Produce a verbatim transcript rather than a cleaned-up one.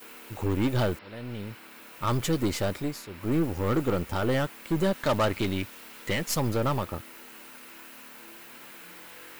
घोरी घालतल्यांनी आमच्या देशांतली सगळी व्हड ग्रंथालयां कित्याक काबार केली तेंच समजना म्हाका.